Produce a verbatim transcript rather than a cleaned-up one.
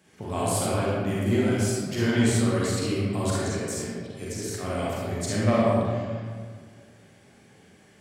woraus verhalten, dem wir als Journey Stories Team ausgesetzt sind. Jetzt ist gerade Anfang Dezember und